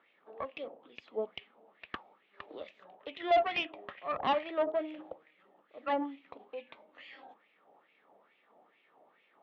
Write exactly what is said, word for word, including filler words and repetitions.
Okay, please wait. Yes, it will open it, or I will open open it.